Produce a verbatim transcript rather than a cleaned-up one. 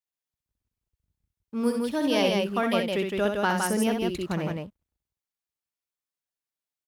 মুখ্য ন্যায়াধীশৰ নেতৃত্বত পাঁচজনীয়া পীঠখনে